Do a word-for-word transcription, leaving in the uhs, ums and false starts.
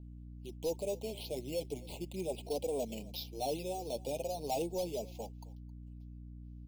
Hipòcrates seguia el principi dels quatre elements: l'aire, la terra, l'aigua i el foc.